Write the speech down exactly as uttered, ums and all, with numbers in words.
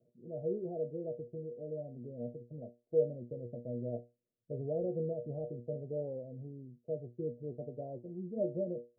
you know, he had a great opportunity early on in the game. I think something like four minutes in or something like that. There's a wide open Matthew Hopkins in front of the goal, and he tries to shoot it through a couple guys. And, you know, granted,